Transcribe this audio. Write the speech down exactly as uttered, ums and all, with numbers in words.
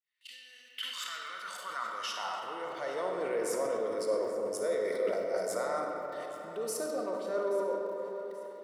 تو خلوت خودم داشتم روی پیام رضوان دو هزار و پانزده بهدولت اعظم دو سه تا نکته رو